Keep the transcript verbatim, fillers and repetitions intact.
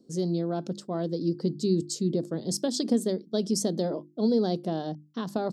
in your repertoire that you could do two different, especially because they're, like you said, they're only like a half hour,